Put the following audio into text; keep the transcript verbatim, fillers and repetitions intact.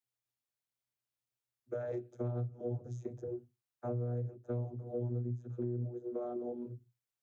Bij twa oan besite hawwe wy in tal gewone lytse glearmûzen waarnommen.